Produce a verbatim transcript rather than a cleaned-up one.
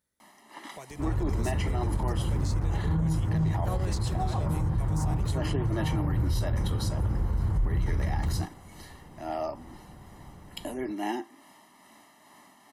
Working with metronome, of course, can be helpful, especially with the metronome where you can set it to a seven, where you hear the accent. Um, other than that,